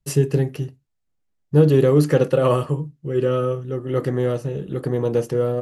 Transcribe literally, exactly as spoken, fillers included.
Sí, tranqui. No, yo iré a buscar trabajo. Voy a ir a lo, lo que me vas a- lo que me mandaste